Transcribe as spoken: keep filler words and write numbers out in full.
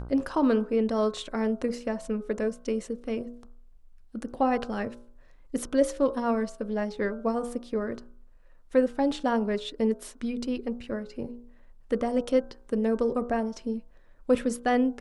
In common we indulged our enthusiasm for those days of faith, of the quiet life, its blissful hours of leisure well secured, for the French language in its beauty and purity, the delicate, the noble urbanity, which was then